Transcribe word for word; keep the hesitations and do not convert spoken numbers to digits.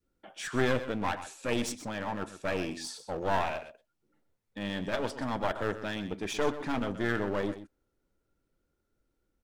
trip and like face plant on her face a lot. And that was kind of like her thing, but the show kind of veered away